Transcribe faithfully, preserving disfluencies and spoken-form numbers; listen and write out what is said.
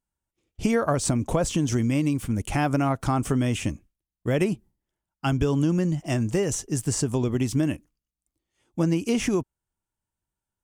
Here are some questions remaining from the Kavanaugh confirmation. Ready? I'm Bill Newman, and this is the Civil Liberties Minute. When the issue of